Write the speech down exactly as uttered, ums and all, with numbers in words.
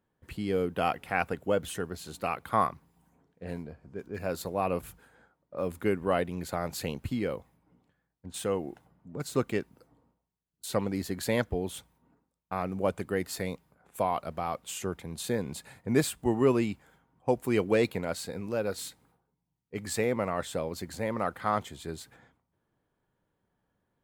p o dot catholic web services dot com, and it has a lot of of good writings on Saint Pio. And so let's look at some of these examples on what the great saint thought about certain sins. And this will really hopefully awaken us and let us examine ourselves, examine our consciences,